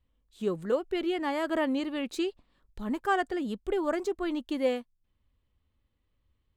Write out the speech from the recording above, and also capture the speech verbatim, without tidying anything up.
எவ்ளோ பெரிய நயாகரா நீர்வீழ்ச்சி, பனிக்காலத்துல இப்டி உறைஞ்சு போய் நிக்குதே...